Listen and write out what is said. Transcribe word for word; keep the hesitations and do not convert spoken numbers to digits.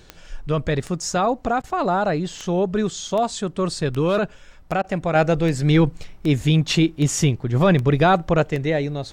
do Ampere Futsal para falar aí sobre o sócio-torcedor para a temporada dois mil e vinte e cinco. Giovanni, obrigado por atender aí o nosso